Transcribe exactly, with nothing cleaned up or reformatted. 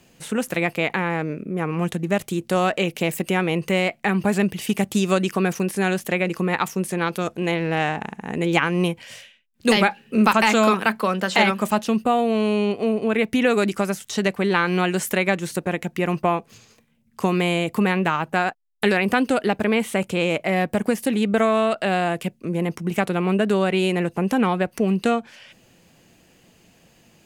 sullo strega che eh, mi ha molto divertito e che effettivamente è un po' esemplificativo di come funziona lo strega, di come ha funzionato nel, negli anni. Dunque, eh, faccio, ecco, raccontacelo. Ecco, faccio un po' un, un, un riepilogo di cosa succede quell'anno allo strega, giusto per capire un po' come è andata. Allora, intanto la premessa è che eh, per questo libro, eh, che viene pubblicato da Mondadori nell'ottantanove, appunto,